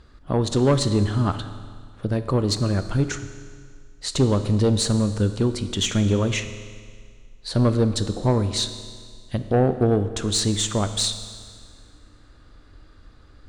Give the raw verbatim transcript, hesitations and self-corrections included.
I was delighted in heart, for that God is not our patron. Still I condemned some of the guilty to strangulation, some of them to the quarries, and all all to receive stripes.